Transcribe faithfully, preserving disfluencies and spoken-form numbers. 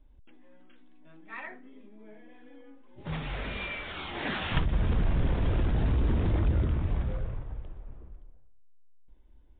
Got her?